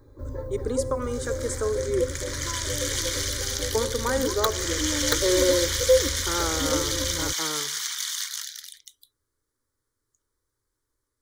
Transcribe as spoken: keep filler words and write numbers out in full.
E principalmente a questão de quanto mais óbvio é a, a, a